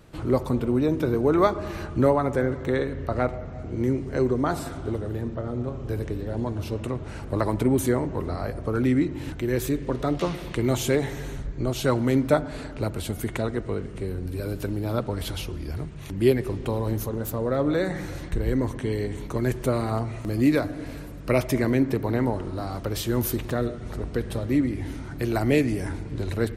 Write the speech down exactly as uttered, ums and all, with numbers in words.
Los contribuyentes de Huelva no van a tener que pagar ni un euro más de lo que venían pagando desde que llegamos nosotros por la contribución, por, la, por el I B I. Quiere decir, por tanto, que no se, no se aumenta la presión fiscal que, poder, que vendría determinada por esa subida, ¿no? Viene con todos los informes favorables. Creemos que con esta medida prácticamente ponemos la presión fiscal respecto al I B I en la media del resto